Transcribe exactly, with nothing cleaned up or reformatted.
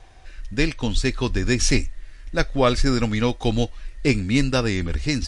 del Consejo de D C, la cual se denominó como enmienda de emergencia.